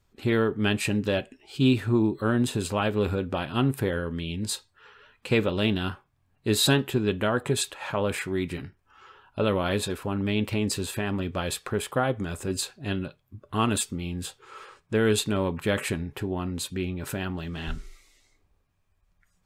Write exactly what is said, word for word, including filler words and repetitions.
here mentioned that he who earns his livelihood by unfair means, kevalena, is sent to the darkest hellish region. Otherwise, if one maintains his family by prescribed methods and honest means, there is no objection to one's being a family man.